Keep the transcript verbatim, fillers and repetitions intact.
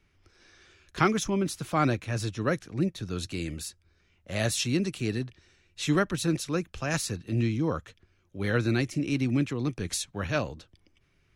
Congresswoman Stefanik has a direct link to those games. As she indicated, she represents Lake Placid in New York, where the nineteen eighty Winter Olympics were held.